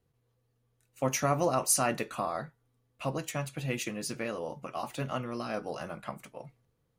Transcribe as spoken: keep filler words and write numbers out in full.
For travel outside Dakar, public transportation is available but often unreliable and uncomfortable.